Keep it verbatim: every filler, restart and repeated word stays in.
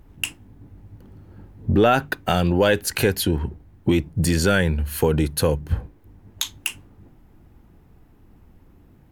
Black and white kettle with design for the top.